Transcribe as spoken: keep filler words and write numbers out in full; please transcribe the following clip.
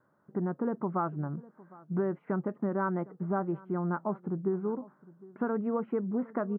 na tyle poważnym, by w świąteczny ranek zawieźć ją na ostry dyżur, przerodziło się błyskawicznie